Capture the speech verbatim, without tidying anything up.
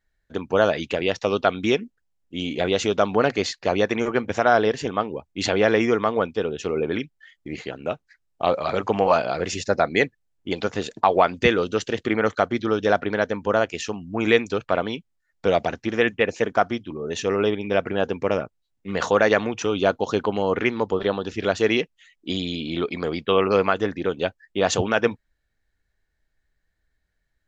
temporada y que había estado tan bien y había sido tan buena que, es, que había tenido que empezar a leerse el manga y se había leído el manga entero de Solo Leveling y dije, anda, a, a ver cómo va, a ver si está tan bien. Y entonces aguanté los dos, tres primeros capítulos de la primera temporada que son muy lentos para mí, pero a partir del tercer capítulo de Solo Leveling de la primera temporada mejora ya mucho, ya coge como ritmo, podríamos decir, la serie y, y, y me vi todo lo demás del tirón ya. Y la segunda temporada